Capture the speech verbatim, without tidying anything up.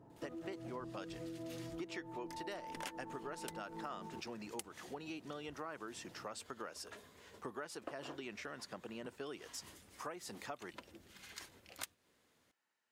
that fit your budget. Get your quote today at Progressive dot com to join the over twenty-eight million drivers who trust Progressive. Progressive Casualty Insurance Company and Affiliates. Price and coverage.